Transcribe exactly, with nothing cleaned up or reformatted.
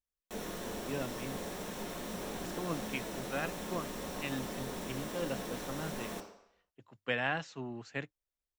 Efectivamente. Es como que jugar con el sentimiento de las personas de recuperar su ser